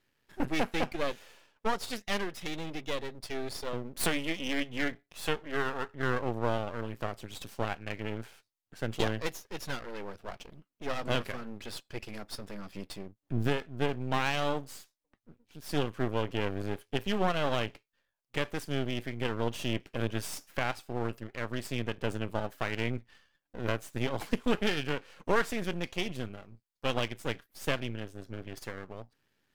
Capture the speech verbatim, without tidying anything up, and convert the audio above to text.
we think that well, it's just entertaining to get into. So, so you you you so your your overall early thoughts are just a flat negative, essentially. Yeah, it's it's not really worth watching. You'll have more okay. fun just picking up something off YouTube. The the mild seal of approval I'll give is if if you want to like get this movie, if you can get it real cheap, and then just fast forward through every scene that doesn't involve fighting, that's the only way to do it. Or scenes with Nick Cage in them. But, like, it's like seventy minutes of this movie is terrible.